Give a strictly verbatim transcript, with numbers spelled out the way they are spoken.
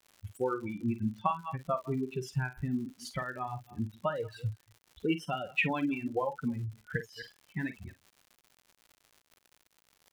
before we even talk, I thought we would just have him start off and play. So please uh, join me in welcoming Chris Hannigan.